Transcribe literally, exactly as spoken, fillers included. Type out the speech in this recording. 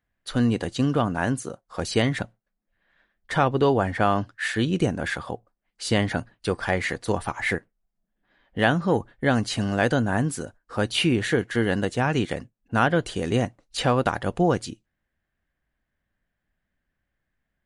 村里的精壮男子和先生。差不多晚上十一点的时候，先生就开始做法事，然后让请来的男子和去世之人的家里人拿着铁链敲打着簸箕。